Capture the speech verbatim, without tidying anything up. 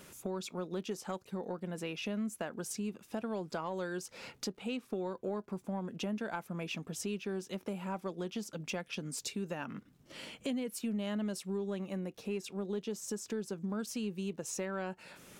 force religious healthcare organizations that receive federal dollars to pay for or perform gender affirmation procedures if they have religious objections to them. In its unanimous ruling in the case Religious Sisters of Mercy v. Becerra,